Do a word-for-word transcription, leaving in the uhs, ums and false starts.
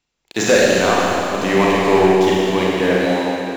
Is that enough, or do you want to go keep going there more?